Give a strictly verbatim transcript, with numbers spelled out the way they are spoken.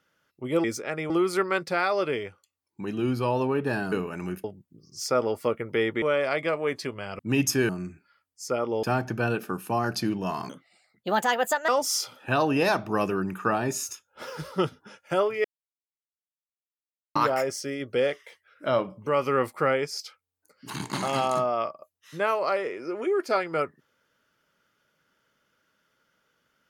We get any loser mentality. We lose all the way down, and we settle fucking baby. Anyway, I got way too mad. Me too. Settle. Talked about it for far too long. You want to talk about something else? Hell yeah, brother in Christ. Hell yeah. B I C, Bick. Oh. Brother of Christ. uh, now, I we were talking about